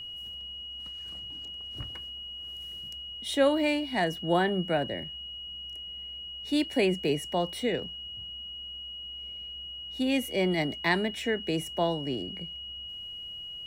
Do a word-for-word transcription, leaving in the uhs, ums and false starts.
Shohei has one brother. He plays baseball too. He is in an amateur baseball league.